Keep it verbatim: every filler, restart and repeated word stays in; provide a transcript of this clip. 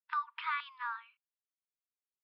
Volcano.